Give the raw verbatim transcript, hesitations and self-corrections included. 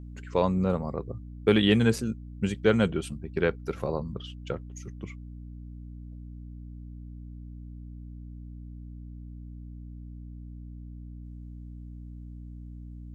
Türkü falan dinlerim arada. Böyle yeni nesil müzikleri ne diyorsun peki? Rap'tir falandır, carttır, çurttur.